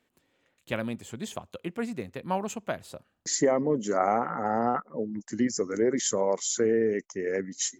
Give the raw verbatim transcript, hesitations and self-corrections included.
Chiaramente soddisfatto il presidente Mauro Sopersa. Siamo già a un utilizzo delle risorse che è vicino